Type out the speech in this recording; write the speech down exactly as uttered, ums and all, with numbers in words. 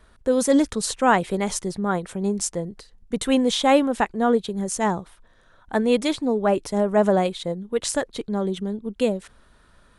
There was a little strife in Esther's mind for an instant, between the shame of acknowledging herself and the additional weight to her revelation which such acknowledgment would give.